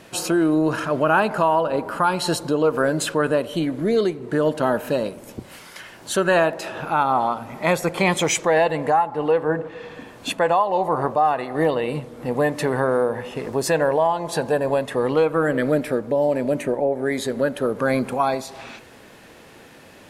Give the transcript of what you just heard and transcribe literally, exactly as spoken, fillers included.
through what I call a crisis deliverance, where that he really built our faith. So that uh, as the cancer spread and God delivered, spread all over her body, really. It went to her, it was in her lungs, and then it went to her liver, and it went to her bone, it went to her ovaries, it went to her brain twice.